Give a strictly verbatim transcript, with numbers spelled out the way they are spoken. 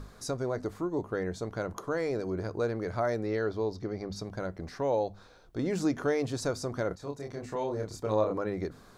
something like the frugal crane or some kind of crane that would let him get high in the air as well as giving him some kind of control. But usually cranes just have some kind of tilting control. You have to spend a lot of money to get